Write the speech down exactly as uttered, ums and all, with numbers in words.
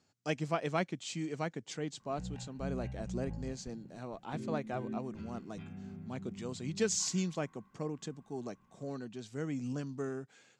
like if I if I could choose if I could trade spots with somebody like athleticness and how I feel like I, I would want like Michael Joseph. He just seems like a prototypical like corner, just very limber,